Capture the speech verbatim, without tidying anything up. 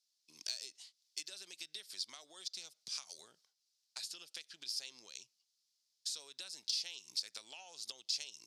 It, it doesn't make a difference. My words still have power. I still affect people the same way. So it doesn't change. Like, the laws don't change.